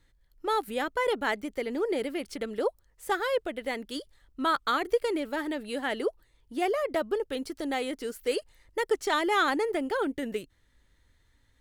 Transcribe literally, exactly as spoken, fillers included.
మా వ్యాపార బాధ్యతలను నెరవేర్చడంలో సహాయపడటానికి మా ఆర్థిక నిర్వహణ వ్యూహాలు ఎలా డబ్బును పెంచుతున్నాయో చూస్తే నాకు చాలా ఆనందంగా ఉంటుంది.